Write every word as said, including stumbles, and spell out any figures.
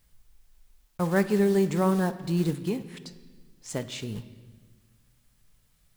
"A regularly drawn-up deed of gift," said she.